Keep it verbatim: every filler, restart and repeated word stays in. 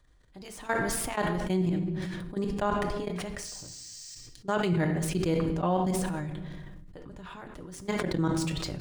and his heart was sad within him when he thought that he had vexed her, loving her as he did with all his heart, but with a heart that was never demonstrative.